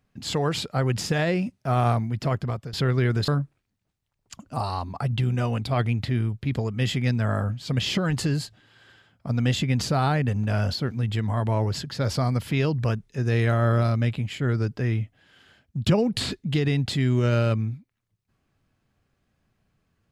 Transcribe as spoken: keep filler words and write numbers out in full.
source, I would say. Um, we talked about this earlier this year. Um, I do know in talking to people at Michigan, there are some assurances on the Michigan side, and uh, certainly Jim Harbaugh with success on the field, but they are uh, making sure that they don't get into um,